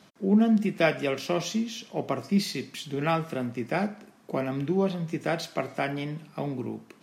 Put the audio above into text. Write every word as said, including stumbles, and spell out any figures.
Una entitat i els socis o partícips d'una altra entitat quan ambdues entitats pertanyin a un grup.